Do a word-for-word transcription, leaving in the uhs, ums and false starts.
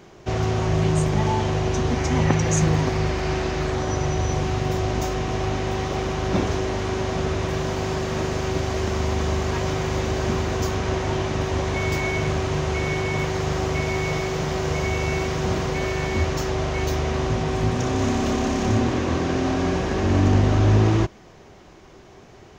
It's there to protect us all.